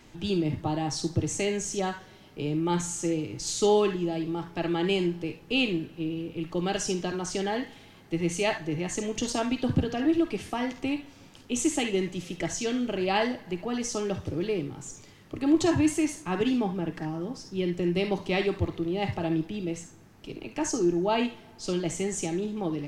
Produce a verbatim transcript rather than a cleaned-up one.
pymes para su presencia eh, más eh, sólida y más permanente en eh, el comercio internacional desde, desde hace muchos ámbitos, pero tal vez lo que falte es esa identificación real de cuáles son los problemas. Porque muchas veces abrimos mercados y entendemos que hay oportunidades para MIPYMES, que en el caso de Uruguay son la esencia misma de la